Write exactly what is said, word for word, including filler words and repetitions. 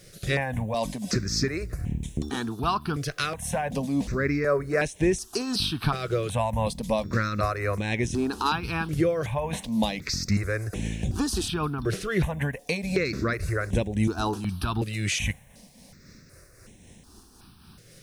And welcome to the city, and welcome to Outside the Loop Radio. Yes, this is Chicago's almost above ground audio magazine. I am your host, Mike Steven. This is show number three eighty-eight right here on W L U W Chicago.